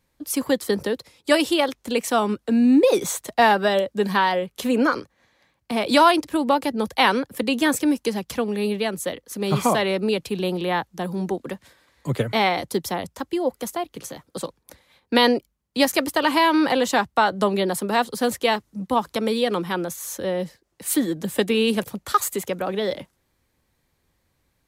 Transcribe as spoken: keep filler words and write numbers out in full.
Det ser skitfint ut. Jag är helt liksom amazed över den här kvinnan. Eh, jag har inte provbakat något än. För det är ganska mycket så här krångliga ingredienser. Som jag gissar Aha. är mer tillgängliga där hon bor. Okay. Eh, typ så här tapioca-stärkelse och så. Men jag ska beställa hem eller köpa de grejerna som behövs. Och sen ska jag baka mig igenom hennes eh, feed. För det är helt fantastiska bra grejer.